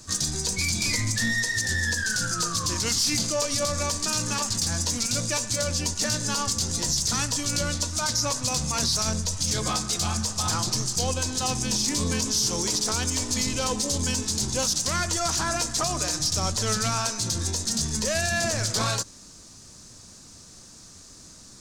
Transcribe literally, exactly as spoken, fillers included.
Little Chico, you're a man now, and you look at girls you can now. It's time to learn the facts of love, my son. Now to fall in love is human, so each time you meet a woman, just grab your hat and coat and start to run. Yeah, run.